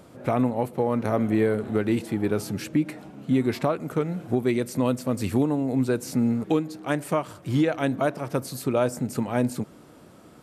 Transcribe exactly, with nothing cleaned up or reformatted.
Planung aufbauend haben wir überlegt, wie wir das im Spiek hier gestalten können, wo wir jetzt neunundzwanzig Wohnungen umsetzen und einfach hier einen Beitrag dazu zu leisten, zum einen zum